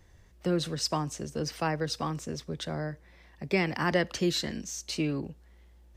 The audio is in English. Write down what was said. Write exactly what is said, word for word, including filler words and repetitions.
those responses, those five responses, which are, again, adaptations to